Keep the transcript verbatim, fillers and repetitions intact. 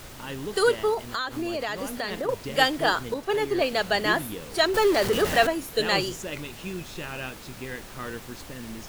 తూర్పు ఆగ్నేయ రాజస్థాన్లో గంగా ఉపనదులైన బనాస్, చంబల్ నదులు ప్రవహిస్తున్నాయి.